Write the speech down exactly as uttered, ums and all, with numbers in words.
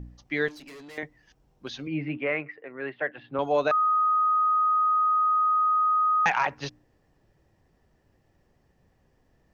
spirits to get in there with some easy ganks and really start to snowball that. I, I just